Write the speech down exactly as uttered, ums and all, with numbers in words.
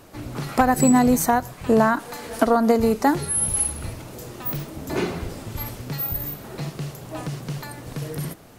Para finalizar la rondelita,